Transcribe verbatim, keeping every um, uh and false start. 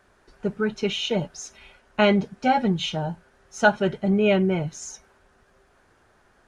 the British ships, and "Devonshire" suffered a near miss.